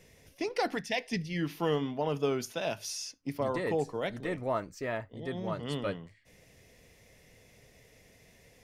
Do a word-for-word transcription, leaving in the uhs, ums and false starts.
I think I protected you from one of those thefts, if I recall correctly. You did once, yeah. You did mm-hmm. once, but